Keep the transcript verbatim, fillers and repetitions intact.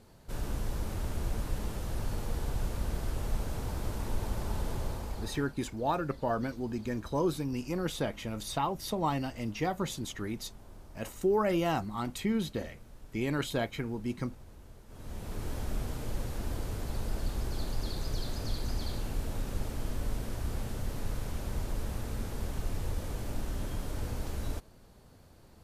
The Syracuse Water Department will begin closing the intersection of South Salina and Jefferson Streets at four A M on Tuesday. The intersection will be com-